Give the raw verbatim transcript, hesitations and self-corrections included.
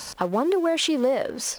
I wonder where she lives.